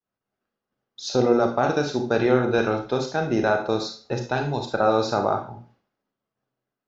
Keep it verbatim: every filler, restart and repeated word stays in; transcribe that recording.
Solo la parte superior de los dos candidatos están mostrados abajo.